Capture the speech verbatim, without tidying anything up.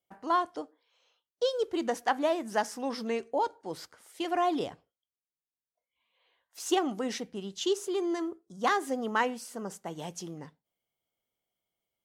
зарплату и не предоставляет заслуженный отпуск в феврале. Всем вышеперечисленным я занимаюсь самостоятельно.